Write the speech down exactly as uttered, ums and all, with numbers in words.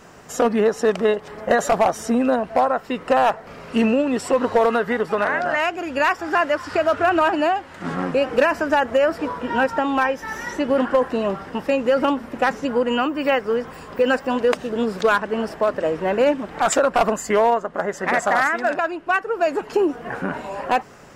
De receber essa vacina para ficar imune sobre o coronavírus, dona Ana? Alegre, graças a Deus que chegou para nós, né? Uhum. E graças a Deus que nós estamos mais seguros um pouquinho. Com fé em Deus, vamos ficar seguros em nome de Jesus, porque nós temos um Deus que nos guarda e nos protege, não é mesmo? A senhora estava ansiosa para receber ah, essa tava, vacina? Eu já vim quatro vezes aqui.